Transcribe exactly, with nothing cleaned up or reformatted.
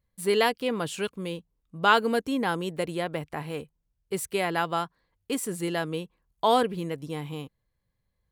ضلع کے مشرق میں باگمتی نامی دریا بہتا ہے اس کے علاوہ اس ضلع میں اور بھی ندیاں ہیں۔